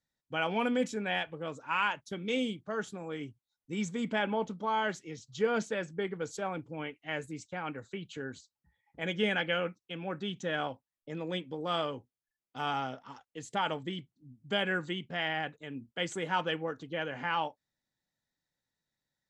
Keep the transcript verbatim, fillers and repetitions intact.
But I want to mention that because I, to me personally, these V PAD multipliers is just as big of a selling point as these calendar features. And again, I go in more detail in the link below. Uh, it's titled V Better V PAD and basically how they work together, how